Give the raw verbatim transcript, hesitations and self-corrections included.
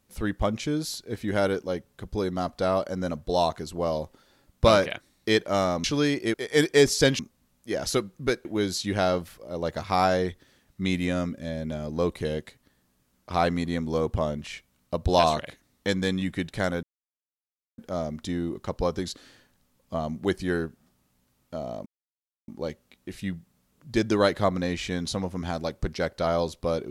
three punches if you had it like completely mapped out, and then a block as well. But okay. it um actually it, it, it essentially yeah. So but it was you have uh, like a high, medium, and uh, low kick, high, medium, low punch, a block, right. and then you could kind of um, do a couple of things um, with your um, like if you did the right combination. Some of them had like projectiles, but it